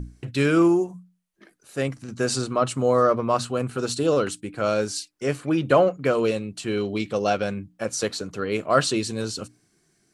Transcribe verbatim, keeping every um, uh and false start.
I do think that this is much more of a must-win for the Steelers, because if we don't go into week eleven at six and three, our season is